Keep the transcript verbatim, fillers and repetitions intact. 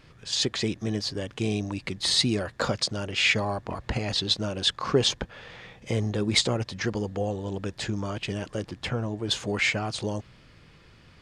six, eight minutes of that game, we could see our cuts not as sharp, our passes not as crisp, and uh, we started to dribble the ball a little bit too much, and that led to turnovers, four shots long.